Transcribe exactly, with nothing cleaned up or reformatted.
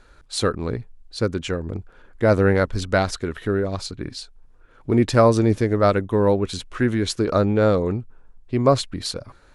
"Certainly," said the German, gathering up his basket of curiosities. "When he tells anything about a girl which is previously unknown, he must be so."